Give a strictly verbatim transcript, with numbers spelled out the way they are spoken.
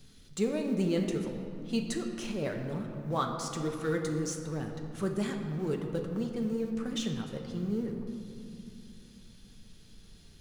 During the interval, he took care not once to refer to his threat, for that would but weaken the impression of it, he knew.